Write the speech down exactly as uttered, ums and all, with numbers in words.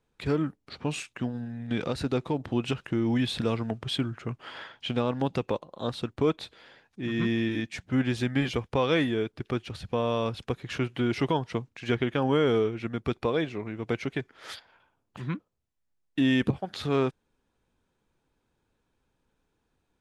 Cal, je pense qu'on est assez d'accord pour dire que oui, c'est largement possible, tu vois. Généralement, t'as pas un seul pote Mhm. et tu peux les aimer, genre pareil, euh, tes potes, genre c'est pas, c'est pas quelque chose de choquant, tu vois. Tu dis à quelqu'un, ouais, euh, j'aime mes potes pareil, genre il va pas être choqué. Mhm. Et par contre, euh,